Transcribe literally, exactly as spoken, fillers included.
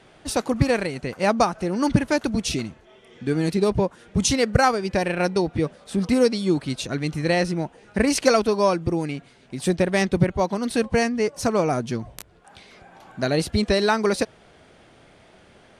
Adesso a colpire a rete e a battere un non perfetto Puccini. Due minuti dopo Puccini è bravo a evitare il raddoppio sul tiro di Jukic. Al ventitreesimo rischia l'autogol Bruni. Il suo intervento per poco non sorprende Salvolaggio. Dalla respinta dell'angolo si